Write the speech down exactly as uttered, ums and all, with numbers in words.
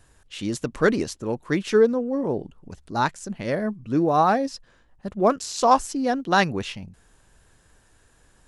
She is the prettiest little creature in the world, with flaxen hair, blue eyes, at once saucy and languishing.